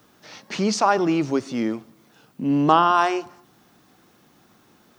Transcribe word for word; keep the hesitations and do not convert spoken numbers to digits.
Peace I leave with you, my